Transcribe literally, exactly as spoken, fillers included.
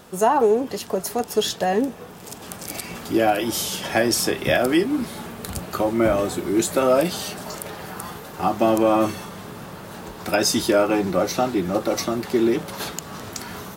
sagen, dich kurz vorzustellen? Ja, ich heiße Erwin, komme aus Österreich, habe aber dreißig Jahre in Deutschland, in Norddeutschland gelebt